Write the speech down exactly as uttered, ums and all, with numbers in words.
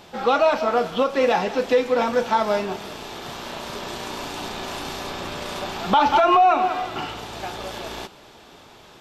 गदा सडा जोतै राखेछ त्यही कुरा हामीलाई थाहा भएन। वास्तवमा